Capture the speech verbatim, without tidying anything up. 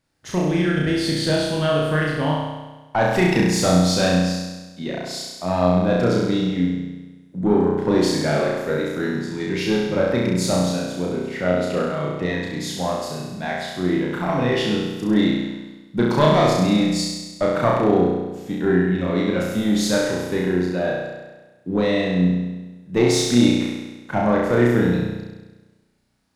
leader to be successful now that Freddie's gone? I think in some sense, yes. Um, that doesn't mean you will replace a guy like Freddie Freeman's leadership, but I think in some sense, whether it's Travis d'Arnaud, Dansby Swanson, Max Fried, a combination of the three, the clubhouse needs a couple, or you know, even a few central figures that when they speak, kind of like Freddie Freeman,